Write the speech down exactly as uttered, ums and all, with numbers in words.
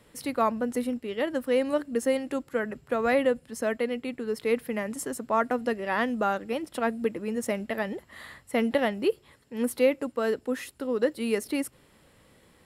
compensation period. The framework designed to pro provide a certainty to the state finances as a part of the grand bargain struck between the center and center and the state to push through the G S T is